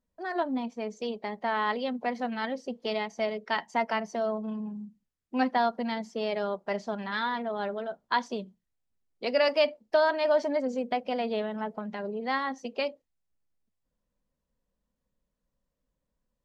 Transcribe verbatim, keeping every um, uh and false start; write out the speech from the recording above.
No los necesita, hasta alguien personal si quiere hacer ca- sacarse un, un estado financiero personal o algo lo- así. Yo creo que todo negocio necesita que le lleven la contabilidad, así que